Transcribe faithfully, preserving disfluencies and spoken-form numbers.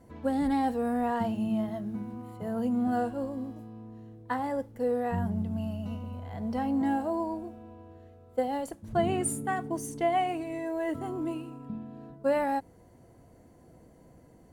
Whenever I am feeling low, I look around me and I know there's a place that will stay within me where I